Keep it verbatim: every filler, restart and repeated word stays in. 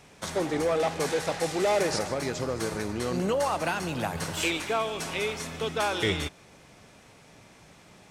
Continúan las protestas populares. Tras varias horas de reunión, no habrá milagros. El caos es total. Eh.